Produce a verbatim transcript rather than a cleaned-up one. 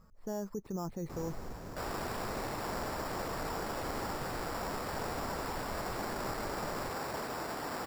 Serve with tomato sauce.